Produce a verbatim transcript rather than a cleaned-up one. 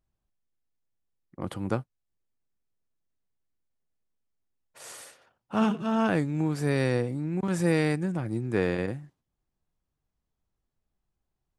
어, 정답? 아, 아, 앵무새. 앵무새는 아닌데.